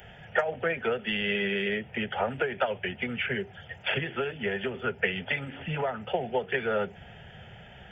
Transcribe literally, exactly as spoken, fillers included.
高规格的的团队到北京去，其实也就是北京希望透过这个